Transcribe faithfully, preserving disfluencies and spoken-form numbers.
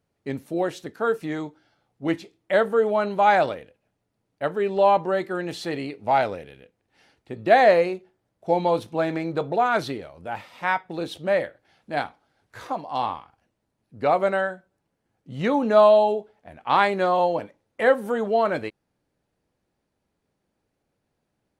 enforced the curfew, which everyone violated. Every lawbreaker in the city violated it. Today, Cuomo's blaming de Blasio, the hapless mayor. Now, come on, Governor, you know, and I know, and every one of the